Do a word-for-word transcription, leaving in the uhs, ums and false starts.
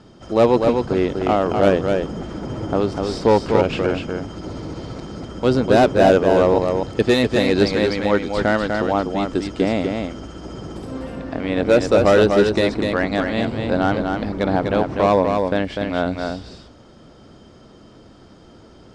Level level complete. Alright. Right. That was that was slow pressure. pressure. Wasn't that bad of a level. level. If anything, it just made me more determined to want to beat this game. I mean, if that's the hardest this game can bring at me, then I'm gonna have no problem finishing this.